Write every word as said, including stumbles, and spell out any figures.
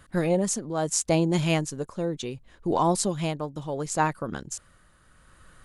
Her innocent blood stained the hands of the clergy, who also handled the holy sacraments.